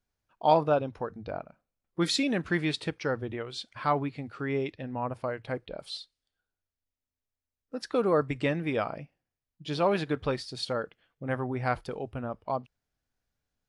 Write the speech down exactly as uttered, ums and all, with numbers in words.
all of that important data. We've seen in previous tip jar videos how we can create and modify our type defs. Let's go to our Begin V I, which is always a good place to start whenever we have to open up objects.